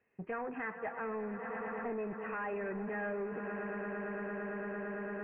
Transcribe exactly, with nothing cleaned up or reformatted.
You don't have to own an entire node.